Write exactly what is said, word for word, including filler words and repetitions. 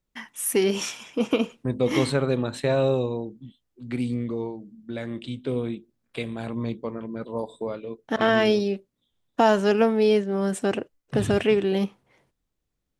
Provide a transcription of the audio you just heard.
Sí. Me tocó ser demasiado gringo, blanquito y quemarme y ponerme rojo a lo gringo. Ay, pasó lo mismo, es, hor- es horrible.